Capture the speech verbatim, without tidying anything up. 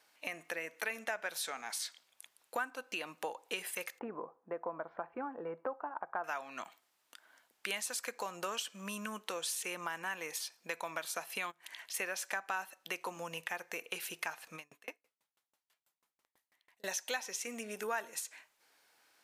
entre treinta personas. ¿Cuánto tiempo efectivo de conversación le toca a cada uno? ¿Piensas que con dos minutos semanales de conversación serás capaz de comunicarte eficazmente? Las clases individuales